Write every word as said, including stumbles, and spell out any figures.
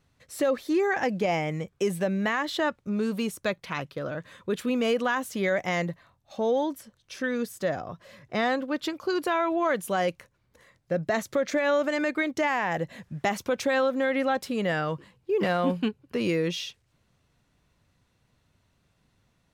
So here again is the Mashup Movie Spectacular, which we made last year and holds true still, and which includes our awards like the Best Portrayal of an Immigrant Dad, Best Portrayal of Nerdy Latino, you know, the usual.